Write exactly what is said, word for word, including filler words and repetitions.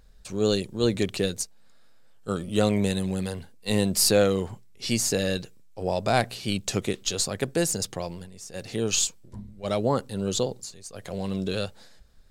It's really, really good kids, or young men and women. And so he said a while back, he took it just like a business problem. And he said, here's what I want in results. He's like, I want them to